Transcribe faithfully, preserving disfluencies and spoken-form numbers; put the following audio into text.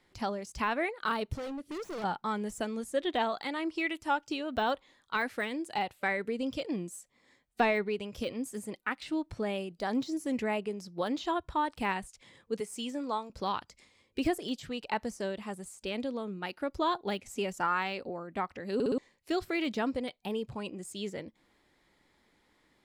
Teller's Tavern. I play Methuselah on the Sunless Citadel, and I'm here to talk to you about our friends at Fire Breathing Kittens. Fire Breathing Kittens is an actual play Dungeons and Dragons one-shot podcast with a season-long plot. Because each week episode has a standalone microplot like C S I or Doctor Who, feel free to jump in at any point in the season.